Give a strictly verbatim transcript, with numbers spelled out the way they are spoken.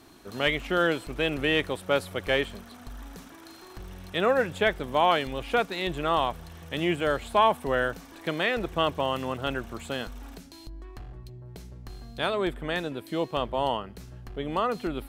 Just making sure it's within vehicle specifications. In order to check the volume, we'll shut the engine off and use our software to command the pump on one hundred percent. Now that we've commanded the fuel pump on, we can monitor the